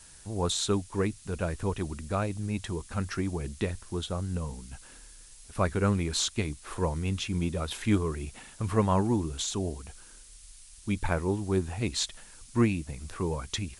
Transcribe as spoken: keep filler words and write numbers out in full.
was so great that I thought it would guide me to a country where death was unknown. If I could only escape from Inchimida's fury and from our ruler's sword. We paddled with haste, breathing through our teeth.